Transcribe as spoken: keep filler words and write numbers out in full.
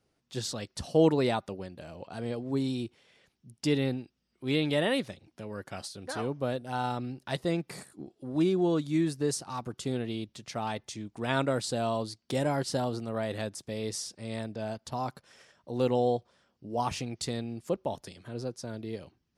just like totally out the window. I mean, we didn't we didn't get anything that we're accustomed no. to, but um, I think we will use this opportunity to try to ground ourselves, get ourselves in the right headspace, and uh, talk a little Washington football team. How does that sound to you?